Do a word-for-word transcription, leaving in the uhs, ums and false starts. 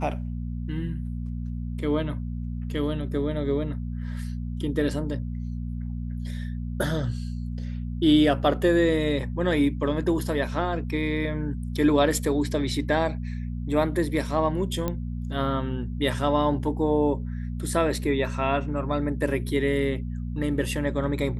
Claro. Mm, qué bueno, qué bueno, qué bueno, qué bueno. Qué interesante. Y aparte de, bueno, ¿y por dónde te gusta viajar? ¿Qué, qué lugares te gusta visitar? Yo antes viajaba mucho, am, viajaba un poco, tú sabes que viajar normalmente requiere una inversión económica importante.